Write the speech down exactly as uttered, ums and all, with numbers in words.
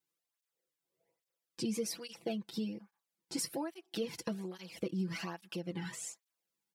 Jesus, we thank you just for the gift of life that you have given us.